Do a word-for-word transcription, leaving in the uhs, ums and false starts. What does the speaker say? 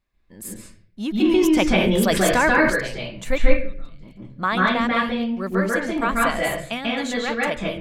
You can, you can use techniques, techniques like, like starbursting, trick, mind mapping, reversing the process, and the charrette technique.